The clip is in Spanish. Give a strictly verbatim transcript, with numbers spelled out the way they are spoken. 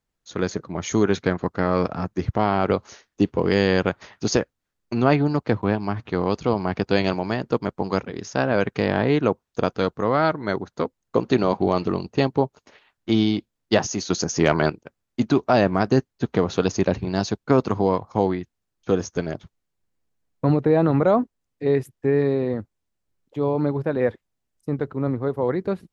Suele ser como shooters que enfocado a disparo, tipo guerra. Entonces, no hay uno que juegue más que otro, más que todo en el momento. Me pongo a revisar, a ver qué hay, lo trato de probar, me gustó, continúo jugándolo un tiempo y, y así sucesivamente. Y tú, además de tú que sueles ir al gimnasio, ¿qué otro juego- hobby sueles tener? Como te había nombrado, este, yo me gusta leer. Siento que uno de mis hobbies favoritos.